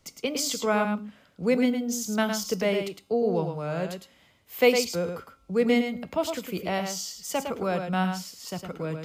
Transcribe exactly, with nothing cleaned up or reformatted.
Instagram, Women's Masturbate, all one word. Facebook, Women, apostrophe S, separate word mass, separate word